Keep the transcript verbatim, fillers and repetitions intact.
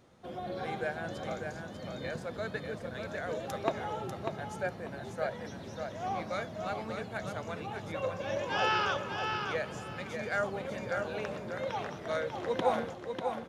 I need their hands closed. Yeah, so go a bit quicker, ease it out. And step in and strike. You go. Like when we do pack stand, one you go. Yes. Make sure you arrow walk in, don't lean. Go. Go. Go.